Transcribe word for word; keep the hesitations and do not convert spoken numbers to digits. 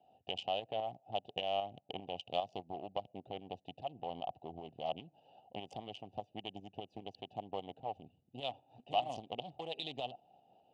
Der Schalker hat er in der Straße beobachten können, dass die Tannenbäume abgeholt werden. Und jetzt haben wir schon fast wieder die Situation, dass wir Tannenbäume kaufen. Ja, genau. Wahnsinn, oder? Oder illegal